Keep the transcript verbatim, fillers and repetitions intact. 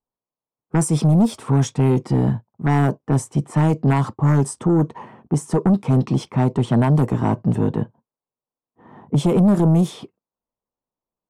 Was ich mir nicht vorstellte, war, dass die Zeit nach Pauls Tod bis zur Unkenntlichkeit durcheinander geraten würde. Ich erinnere mich,